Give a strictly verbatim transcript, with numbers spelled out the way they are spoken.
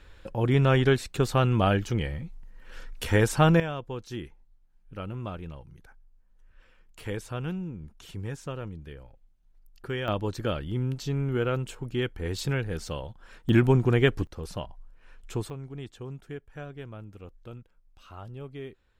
어린아이를 시켜서 한 말 중에 계산의 아버지라는 말이 나옵니다. 계산은 김해 사람인데요, 그의 아버지가 임진왜란 초기에 배신을 해서 일본군에게 붙어서 조선군이 전투에 패하게 만들었던 반역의